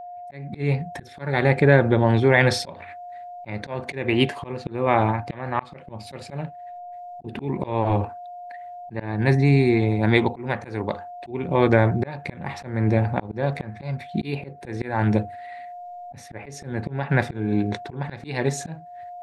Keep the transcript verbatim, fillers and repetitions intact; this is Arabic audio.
محتاج إيه تتفرج عليها كده بمنظور عين الصقر، يعني تقعد كده بعيد خالص اللي هو كمان عشر خمستاشر سنة وتقول آه ده الناس دي لما يبقى كلهم اعتذروا بقى تقول آه ده ده كان أحسن من ده، أو ده كان فاهم فيه إيه حتة زيادة عن ده. بس بحس إن طول ما إحنا في ال... طول ما إحنا فيها لسه